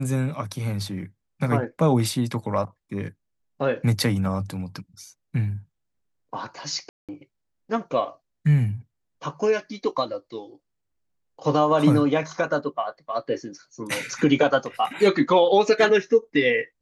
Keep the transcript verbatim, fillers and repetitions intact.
全然飽きへんし、なんかいっはい。ぱい美味しいところあって、はい。めっちゃいいなって思ってます。うん。あ、確かに。なんか、うん。たこ焼きとかだと、こだわりはい。の焼き方とかとかあったりするんですか？その作り方とか。よくこう、大阪の人って、